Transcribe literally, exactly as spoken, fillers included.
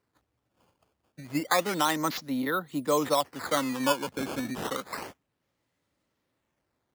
The other nine months of the year, he goes off to some remote location and do surf.